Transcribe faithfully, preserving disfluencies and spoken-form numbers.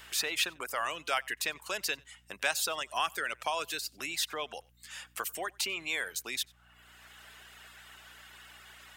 conversation with our own Doctor Tim Clinton and best-selling author and apologist Lee Strobel. For fourteen years, Lee